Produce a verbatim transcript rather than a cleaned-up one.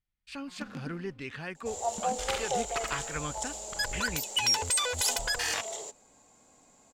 शासकहरूले देखाएको अत्यधिक आक्रामकता घृणित थियो।